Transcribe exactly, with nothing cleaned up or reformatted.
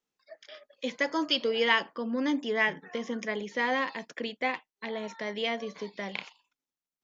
Está constituida como una entidad descentralizada adscrita a la Alcaldía Distrital.